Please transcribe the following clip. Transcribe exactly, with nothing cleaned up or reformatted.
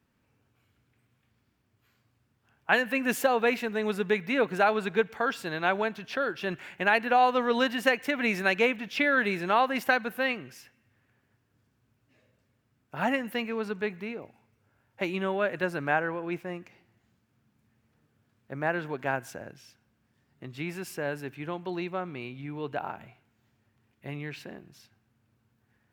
I didn't think the salvation thing was a big deal because I was a good person and I went to church and, and I did all the religious activities and I gave to charities and all these type of things. I didn't think it was a big deal. Hey, you know what? It doesn't matter what we think. It matters what God says. And Jesus says, if you don't believe on me, you will die in your sins.